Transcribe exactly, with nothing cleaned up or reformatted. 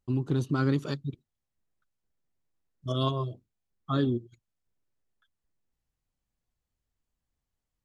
ممكن اسمع اغاني في اي حتة. اه. ايوه.